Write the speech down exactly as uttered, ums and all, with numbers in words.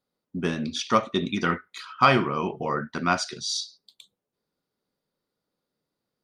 been struck in either Cairo or Damascus.